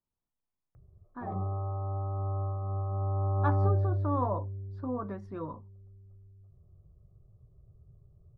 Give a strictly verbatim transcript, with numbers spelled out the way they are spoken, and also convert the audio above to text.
はい。あ、そうそうそう。そうですよ。